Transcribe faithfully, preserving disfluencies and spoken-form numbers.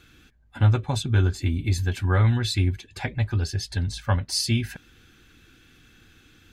Another possibility is that Rome received technical assistance from its seafaring